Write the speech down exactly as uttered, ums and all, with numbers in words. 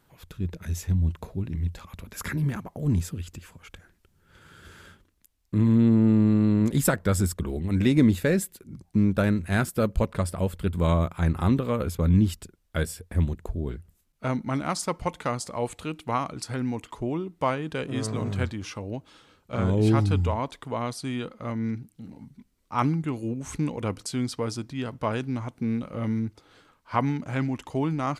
Auftritt als Helmut Kohl-Imitator. Das kann ich mir aber auch nicht so richtig vorstellen. Ich sag, das ist gelogen und lege mich fest, dein erster Podcast-Auftritt war ein anderer, es war nicht als Helmut Kohl. Ähm, mein erster Podcast-Auftritt war als Helmut Kohl bei der Esel ah. und Teddy Show. Äh, oh. Ich hatte dort quasi ähm, angerufen oder beziehungsweise die beiden hatten, ähm, haben Helmut Kohl nach